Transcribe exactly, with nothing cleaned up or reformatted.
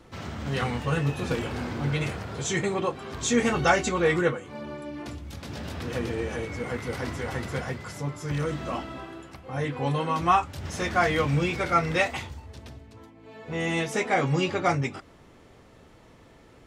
いやもうこの辺ぶっ通せばいいよ。関係ねえよ。周辺ごと周辺の第一ごとえぐればいい。いやいやいや、はい強いはい強いはい強いはい強いはいクソ強いと。はい、このまま世界をむいかかんで、えー、世界をむいかかんで